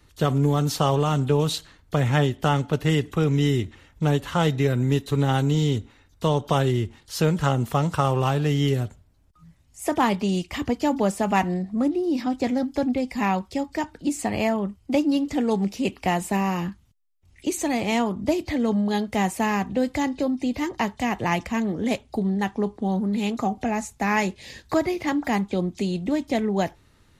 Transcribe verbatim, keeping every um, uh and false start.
จำนวนยี่สิบล้านโดสไปให้ต่างประเทศเพิ่มอีกในท้ายเดือนมิถุนายนนี้ต่อไปเชิญทานฟังข่าวรายละเอียดสบายดีข้าพเจ้าบัวสวรรค์มื้อนี้เฮาจะเริ่มต้นด้วยข่าวเกี่ยวกับอิสราเอลได้ยิงถล่มเขตกาซาอิสราเอลได้ถล่มเมืองกาซาโดยการโจมตีทางอากาศหลายครั้งและกลุ่มนักรบหัวหุนแหงของปาเลสไตน์ก็ได้ทำการโจมตีด้วยจรวด